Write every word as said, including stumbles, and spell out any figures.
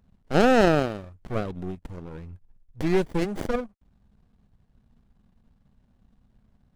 "Ah!" cried Louis, colouring. "Do you think so?"